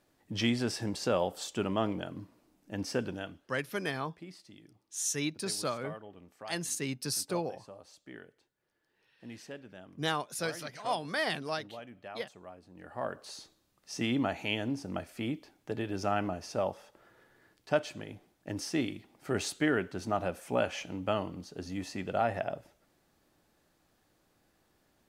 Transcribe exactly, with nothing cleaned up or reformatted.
Jesus himself stood among them and said to them, "Bread for now, peace to you." Seed to sow, and, and seed to store. They saw a spirit. And he said to them, now, so it's like, oh man, like, why do doubts yeah. arise in your hearts? See my hands and my feet, that it is I myself. Touch me and see, for a spirit does not have flesh and bones, as you see that I have.